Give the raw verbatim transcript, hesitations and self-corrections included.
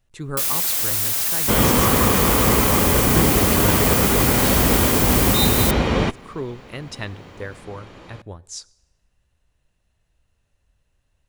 to her offspring as tigers. Both cruel and tender, therefore, at once.